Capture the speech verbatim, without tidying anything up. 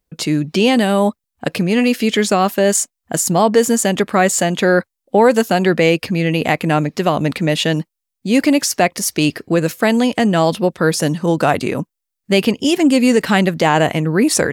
to D N O, a community futures office, a small business enterprise center, or the Thunder Bay Community Economic Development Commission, you can expect to speak with a friendly and knowledgeable person who will guide you. They can even give you the kind of data and research